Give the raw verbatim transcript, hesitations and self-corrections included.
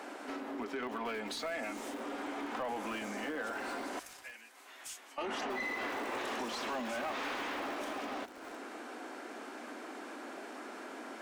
with the overlay in sand, probably in the air, and it mostly was thrown out.